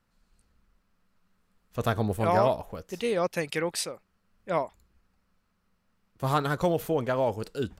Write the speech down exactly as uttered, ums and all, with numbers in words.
För att han kommer från ja, garaget. Det är det jag tänker också. Ja. För han, han kommer från garaget ut